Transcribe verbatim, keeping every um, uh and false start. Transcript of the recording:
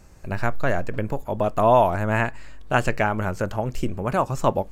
นะครับก็อาจจะเป็นพวกอบต.ใช่ไหมฮะราชการบริหารส่วนท้องถิ่นผมว่าถ้าออกข้อสอบออก